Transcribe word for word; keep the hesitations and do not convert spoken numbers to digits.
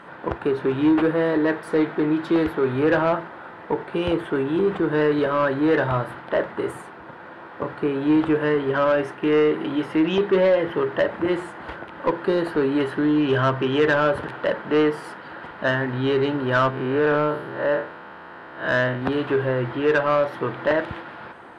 Okay so ये जो है लेफ़्ट साइड पे नीचे, सो ये रहा। ओके सो ये जो है यहाँ ये रहा, टैप दिस। ओके ये जो है यहाँ इसके ये सीढ़ी पे है, सो टैप दिस। ओके सो ये सुई यहाँ पे ये रहा, सो टैप दिस। एंड ये रिंग यहाँ पे ये रहा, एंड ये जो है ये रहा, सो टैप।